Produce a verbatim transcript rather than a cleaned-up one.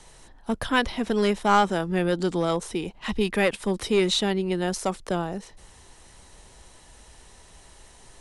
"Our kind Heavenly Father," murmured little Elsie, happy, grateful tears shining in her soft eyes.